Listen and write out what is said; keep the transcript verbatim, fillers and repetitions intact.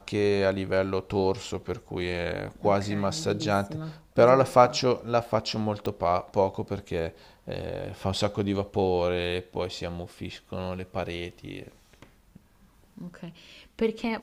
che a livello torso, per cui è quasi okay, massaggiante, bellissima. Però la faccio, la faccio molto pa- poco perché eh, fa un sacco di vapore e poi si ammuffiscono le pareti. Ok, perché